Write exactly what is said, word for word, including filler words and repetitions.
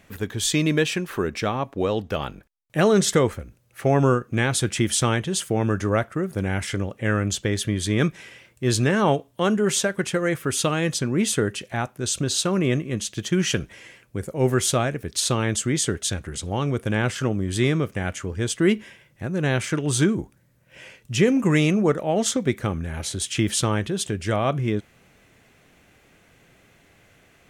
the Cassini mission for a job well done. Ellen Stofan, former NASA chief scientist, former director of the National Air and Space Museum, is now Undersecretary for Science and Research at the Smithsonian Institution, with oversight of its science research centers, along with the National Museum of Natural History and the National Zoo. Jim Green would also become NASA's chief scientist, a job he has